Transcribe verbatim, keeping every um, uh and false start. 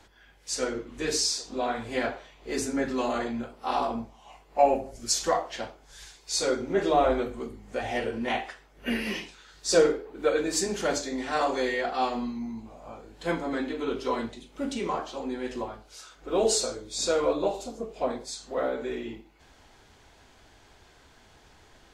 So this line here is the midline um, of the structure. So the midline of the head and neck. So the, it's interesting how the um, uh, temporomandibular joint is pretty much on the midline. But also, so a lot of the points where the